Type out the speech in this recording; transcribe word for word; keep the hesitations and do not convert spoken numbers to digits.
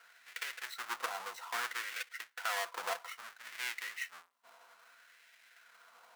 Purpose of the dam is hydroelectric power production and irrigation.